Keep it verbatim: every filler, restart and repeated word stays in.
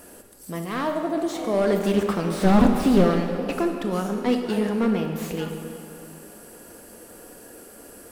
Manadra dalla scola dil Consorzi Glion e contuorn ai Irma Menzli.